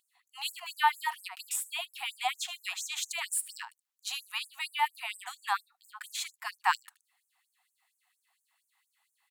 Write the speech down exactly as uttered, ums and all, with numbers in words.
नीटनिकालच्या रॅगिंग्सने खेळण्याची वैशिष्ट्ये असतात जी वेगवेगळ्या खेळाडूंना आकर्षित करतात.